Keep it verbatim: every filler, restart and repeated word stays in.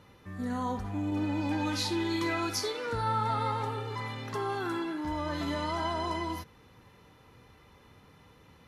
要不是有情郎跟我要